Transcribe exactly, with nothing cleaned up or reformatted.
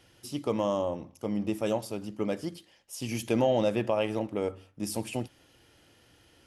aussi comme un, comme une défaillance diplomatique. Si justement on avait par exemple des sanctions